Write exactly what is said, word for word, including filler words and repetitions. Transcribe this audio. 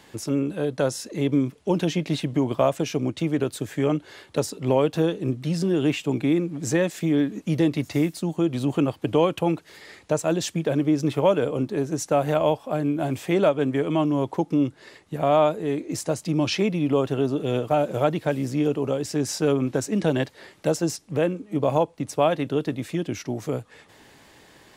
Dass eben unterschiedliche biografische Motive dazu führen, dass Leute in diese Richtung gehen. Sehr viel Identitätssuche, die Suche nach Bedeutung, das alles spielt eine wesentliche Rolle. Und es ist daher auch ein, ein Fehler, wenn wir immer nur gucken, ja, ist das die Moschee, die die Leute radikalisiert, oder ist es äh, das Internet? Das ist, wenn überhaupt, die zweite, die dritte, die vierte Stufe.